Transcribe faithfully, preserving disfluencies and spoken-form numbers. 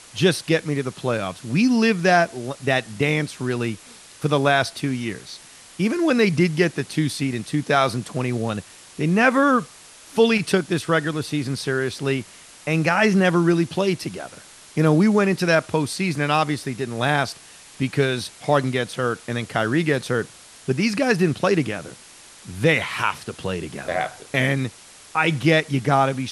just get me to the playoffs. We lived that that dance really for the last two years. Even when they did get the two seed in two thousand twenty-one, they never fully took this regular season seriously, and guys never really played together. You know, we went into that postseason and obviously didn't last because Harden gets hurt and then Kyrie gets hurt. But these guys didn't play together. They have to play together. They have to. And I get you got to be